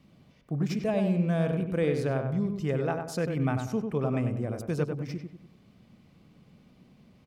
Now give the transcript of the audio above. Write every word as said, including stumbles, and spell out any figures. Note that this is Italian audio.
Pubblicità in ripresa, beauty e luxury, ma sotto la media, la spesa pubblicitaria.